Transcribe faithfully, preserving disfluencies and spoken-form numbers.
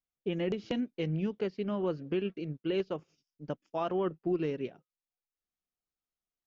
In addition, a new casino was built in place of the forward pool area.